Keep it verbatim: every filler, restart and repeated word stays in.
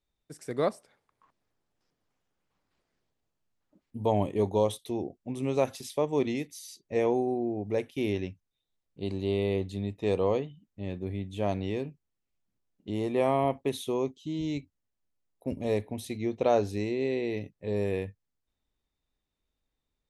Isso que você gosta? Bom, eu gosto. Um dos meus artistas favoritos é o Black Alien. Ele é de Niterói, é do Rio de Janeiro, e ele é uma pessoa que con- é, conseguiu trazer é,